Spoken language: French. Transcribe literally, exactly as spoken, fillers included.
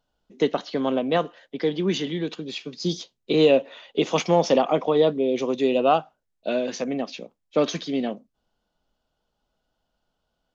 peut-être particulièrement de la merde. Mais quand il me dit oui, j'ai lu le truc de Suboptique et, euh, et franchement, ça a l'air incroyable, j'aurais dû aller là-bas, euh, ça m'énerve, tu vois. C'est un truc qui m'énerve.